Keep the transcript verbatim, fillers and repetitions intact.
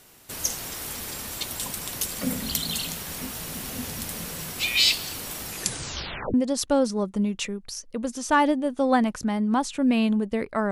In the disposal of the new troops, it was decided that the Lennox men must remain with their earl.